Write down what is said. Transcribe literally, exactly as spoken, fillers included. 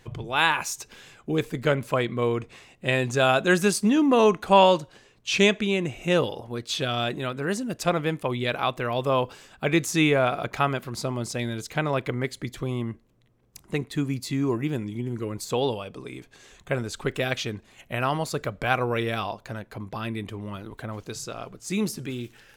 a blast with the gunfight mode. And uh, there's this new mode called Champion Hill, which, uh, you know, there isn't a ton of info yet out there, although I did see a, a comment from someone saying that it's kind of like a mix between, I think, two v two, or even you can even go in solo, I believe, kind of this quick action, and almost like a battle royale kind of combined into one, kind of with this, uh, what seems to be